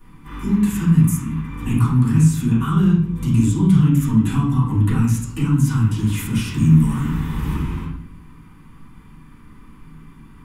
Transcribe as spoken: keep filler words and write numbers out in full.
Und vernetzen. Ein Kongress für alle, die Gesundheit von Körper und Geist ganzheitlich verstehen wollen.